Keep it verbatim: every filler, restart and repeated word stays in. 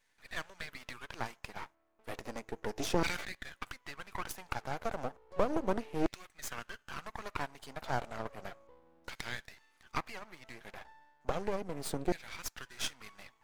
හැමෝම මේ වීඩියෝ එකට ලයික් කරා. වැඩි දෙනෙක්ගේ ප්‍රතිචාරයක් එක්ක අපි දෙවෙනි කොටසෙන් කතා කරමු. බලමු මොන හේතුවක් නිසාද තනකොළ කන්නේ කියන කාරණාව ගැන. කතා ඇති. අපි යමු වීඩියෝ එකට. බලමු අය මිනිස්සුන්ගේ රහස් ප්‍රදේශෙ